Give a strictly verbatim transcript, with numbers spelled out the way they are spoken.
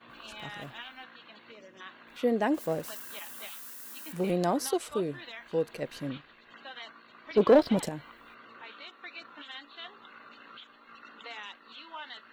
sprach er. Schönen Dank, Wolf. Wo hinaus so früh, Rotkäppchen? Zur Großmutter.